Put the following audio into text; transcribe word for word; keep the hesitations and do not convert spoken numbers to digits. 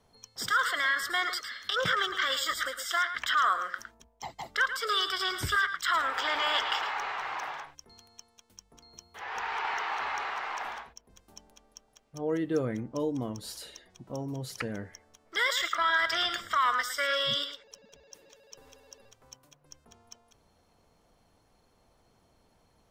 Staff announcement. Incoming patients with slack tongue. Doctor needed in slack tongue clinic. How are you doing? Almost. Almost there. Nurse required in pharmacy.